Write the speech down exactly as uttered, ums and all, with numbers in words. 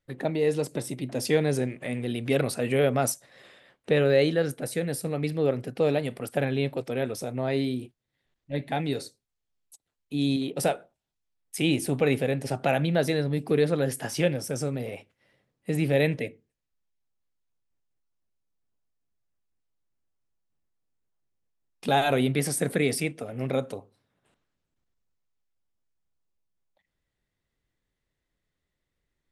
Lo que cambia es las precipitaciones en, en el invierno, o sea, llueve más. Pero de ahí las estaciones son lo mismo durante todo el año por estar en la línea ecuatorial, o sea, no hay, no hay cambios. Y, o sea, sí, súper diferente. O sea, para mí más bien es muy curioso las estaciones, eso me es diferente. Claro, y empieza a ser friecito en un rato.